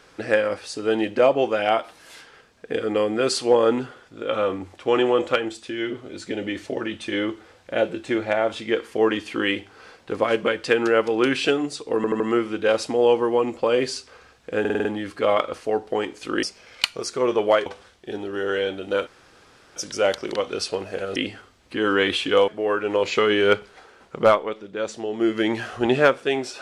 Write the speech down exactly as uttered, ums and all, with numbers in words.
and a half. So then you double that, and on this one, um, twenty-one times two is going to be forty-two. Add the two halves, you get forty-three. Divide by ten revolutions, or remove the decimal over one place, and then you've got a four point three. Let's go to the white in the rear end, and that's exactly what this one has. The gear ratio board, and I'll show you about what the decimal moving. When you have things